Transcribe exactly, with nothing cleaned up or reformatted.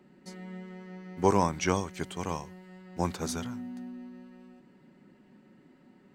برو آنجا که تو را منتظرند.